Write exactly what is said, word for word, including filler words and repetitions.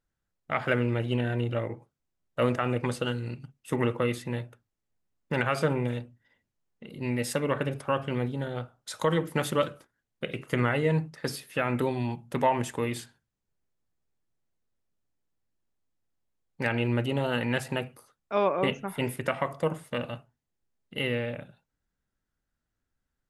أحلى من المدينة يعني، لو لو أنت عندك مثلا شغل كويس هناك. يعني حاسس إن إن السبب الوحيد اللي اتحرك للمدينة سكاريا، وفي نفس الوقت اجتماعيا تحس في عندهم طباع مش كويسة. يعني المدينة الناس هناك اه اه في في صح. انفتاح أكتر، ف إيه،